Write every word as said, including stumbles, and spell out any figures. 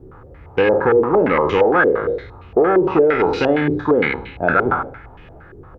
They are called windows or layers. All share the same screen and